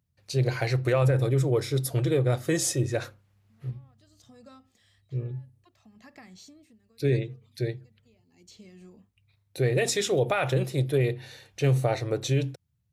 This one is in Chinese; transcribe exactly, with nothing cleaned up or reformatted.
这个还是不要再投，就是我是从这个给他分析一下。嗯哦，就是从一个他嗯，不同，他感兴趣，能够研对究的一对个点来切入。对，但其实我爸整体对政府啊什么，其实